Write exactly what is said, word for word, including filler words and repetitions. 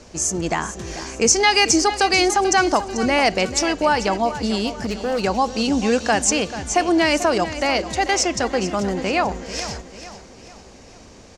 있습니다. 신약의 지속적인 성장 덕분에 매출과 영업이익 그리고 영업이익률까지 세 분야에서 역대 최대 실적을 이뤘는데요.